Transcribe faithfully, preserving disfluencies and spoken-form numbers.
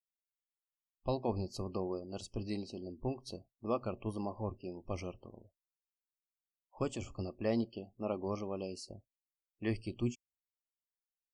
Полковница вдовая на распределительном пункте два картуза махорки ему пожертвовала. Хочешь в коноплянике, на рогоже валяйся. Легкие тучи